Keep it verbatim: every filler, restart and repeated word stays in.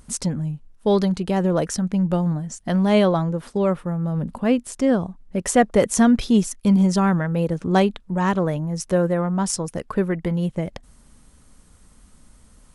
instantly, folding together like something boneless, and lay along the floor for a moment quite still, except that some piece in his armor made a light rattling as though there were muscles that quivered beneath it.